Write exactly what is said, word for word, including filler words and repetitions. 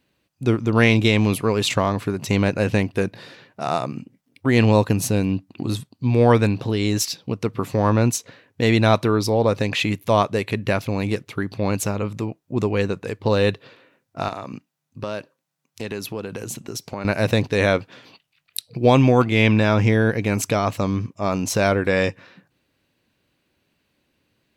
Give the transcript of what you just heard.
the the rain game was really strong for the team. I, I think that um, Rian Wilkinson was more than pleased with the performance. Maybe not the result. I think she thought they could definitely get three points out of the the way that they played. Um, but it is what it is at this point. I think they have one more game now here against Gotham on Saturday.